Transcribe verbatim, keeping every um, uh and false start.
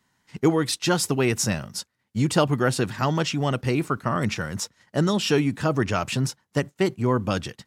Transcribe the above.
It works just the way it sounds. You tell Progressive how much you want to pay for car insurance, and they'll show you coverage options that fit your budget.